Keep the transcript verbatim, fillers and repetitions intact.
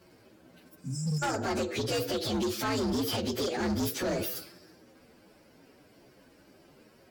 Oh, but the quickest they can be found in this habitat on these tours.